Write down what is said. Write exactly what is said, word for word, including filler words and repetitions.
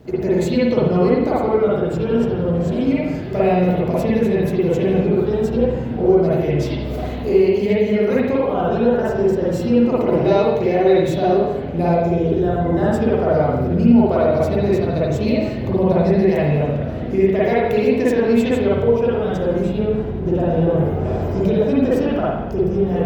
trescientos noventa fueron atenciones en domicilio para nuestros pacientes en situaciones de urgencia o emergencia. Eh, y, y el resto, arriba casi de seiscientos traslados que ha realizado la, eh, la ambulancia para, mismo para pacientes de Santa Lucía, como también de Canelones. Y destacar que este servicio se apoya con el servicio de Canelones. Y que la gente sepa que tiene